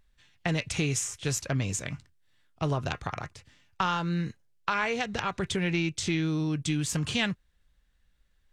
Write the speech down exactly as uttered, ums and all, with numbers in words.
and it tastes just amazing. I love that product. Um, I had the opportunity to do some canned